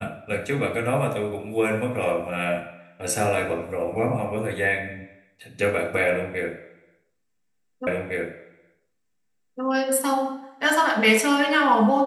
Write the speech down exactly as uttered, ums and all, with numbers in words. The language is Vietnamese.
Lần trước bạn có nói mà tôi cũng quên mất rồi, mà mà sao lại bận rộn quá mà không có thời gian dành cho bạn bè luôn kìa. Bạn luôn kìa. Rồi sau, thế là sao bạn bè chơi với nhau mà vô